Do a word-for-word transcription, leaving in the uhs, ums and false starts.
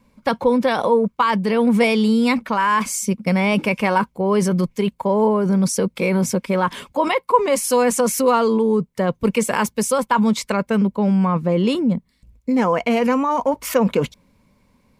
contra o padrão velhinha clássica, né? Que é aquela coisa do tricô, do não sei o que, não sei o que lá. Como é que começou essa sua luta? Porque as pessoas estavam te tratando como uma velhinha? Não, era uma opção que eu tinha.